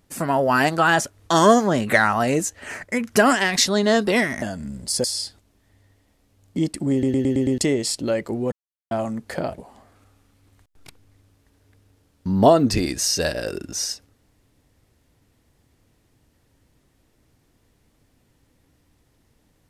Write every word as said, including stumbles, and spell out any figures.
from a wine glass only, girlies. You don't actually know beer. And says it will taste like a watered down cow. Monty says